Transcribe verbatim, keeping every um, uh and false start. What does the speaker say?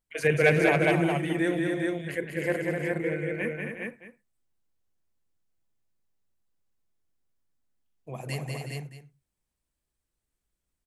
زي البنات العاديين العاديين غير غير غير غير وبعدين